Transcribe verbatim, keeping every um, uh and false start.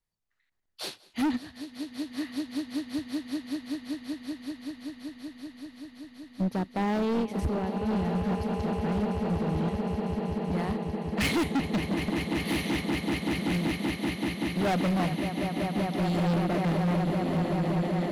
Mencapai sesuatu yang harus dicapai tentunya, ya. Ya benar.